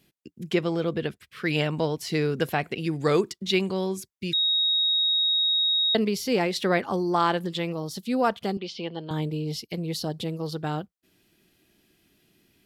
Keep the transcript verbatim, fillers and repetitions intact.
give a little bit of preamble to the fact that you wrote jingles before N B C. I used to write a lot of the jingles. If you watched N B C in the nineties and you saw jingles about